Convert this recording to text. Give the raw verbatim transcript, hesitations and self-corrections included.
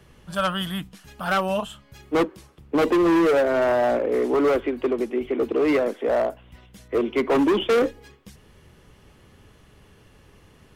Billy, para vos. No, no tengo idea, eh, vuelvo a decirte lo que te dije el otro día, o sea, el que conduce